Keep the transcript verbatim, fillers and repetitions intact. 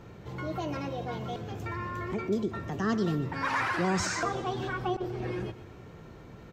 にせんななじゅうごえんで。はい、にリッターガーディレン。よし。